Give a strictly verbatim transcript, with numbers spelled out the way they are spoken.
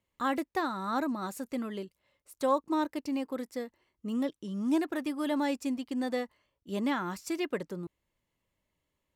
അടുത്ത ആറ് മാസത്തിനുള്ളിൽ സ്റ്റോക്ക് മാർക്കറ്റിനെക്കുറിച്ച് നിങ്ങൾ ഇങ്ങനെ പ്രതികൂലമായി ചിന്തിക്കുന്നത് എന്നെ ആശ്ചര്യപ്പെടുത്തുന്നു.